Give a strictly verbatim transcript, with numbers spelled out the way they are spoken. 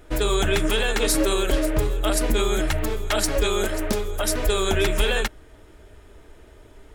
Astor, ik wil een Astor, Astor, Astor, Astor, ik wil een